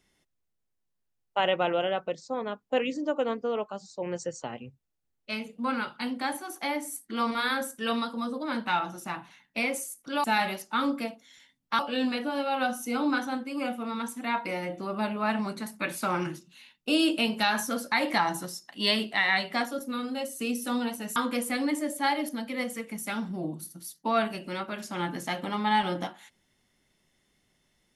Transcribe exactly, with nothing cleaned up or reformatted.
para evaluar a la persona, pero yo siento que no en todos los casos son necesarios. Es, bueno, en casos es lo más, lo más, como tú comentabas, o sea, es lo necesario, aunque a- el método de evaluación más antiguo y la forma más rápida de tú evaluar muchas personas. Y en casos, hay casos, y hay, hay casos donde sí son necesarios, aunque sean necesarios, no quiere decir que sean justos, porque que una persona te saque una mala nota